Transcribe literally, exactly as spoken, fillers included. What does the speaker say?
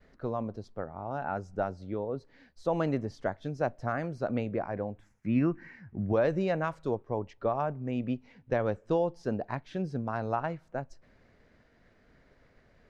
kilometers per hour, as does yours. So many distractions at times that maybe I don't feel worthy enough to approach God. Maybe there were thoughts and actions in my life that